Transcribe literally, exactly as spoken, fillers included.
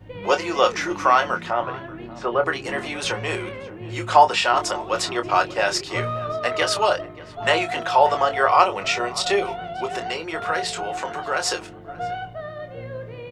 Whether you love true crime or comedy, celebrity interviews or nude, you call the shots on what's in your podcast queue. And guess what? Now you can call them on your auto insurance too, with the Name Your Price tool from Progressive.